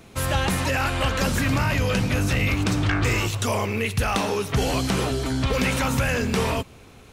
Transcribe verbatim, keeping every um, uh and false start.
Der hat noch ganz viel Mayo im Gesicht. Ich komm nicht aus Burgkloh und nicht aus Wellen, nur